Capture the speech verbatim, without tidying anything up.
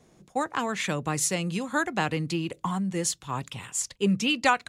Support our show by saying you heard about Indeed on this podcast. Indeed dot